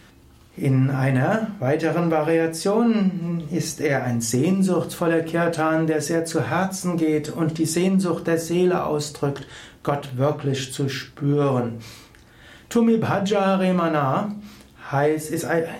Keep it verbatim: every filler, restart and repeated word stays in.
In einer weiteren Variation ist er ein sehnsuchtsvoller Kirtan, der sehr zu Herzen geht und die Sehnsucht der Seele ausdrückt, Gott wirklich zu spüren. Tumi Bhajare Mana heißt, ist,